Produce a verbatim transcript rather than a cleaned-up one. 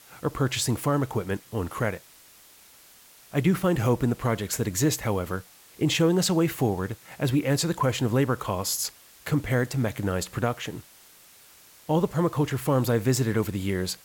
or purchasing farm equipment on credit. I do find hope in the projects that exist, however, in showing us a way forward as we answer the question of labor costs compared to mechanized production. All the permaculture farms I've visited over the years